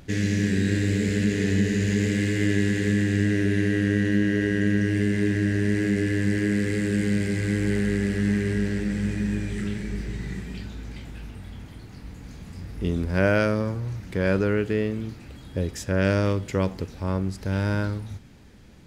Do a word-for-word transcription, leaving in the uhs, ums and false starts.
Inhale, gather it in. Exhale, drop the palms down.